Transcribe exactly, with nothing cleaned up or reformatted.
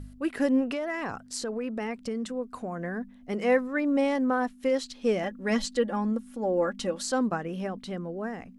We couldn't get out, so we backed into a corner, and every man my fist hit rested on the floor till somebody helped him away.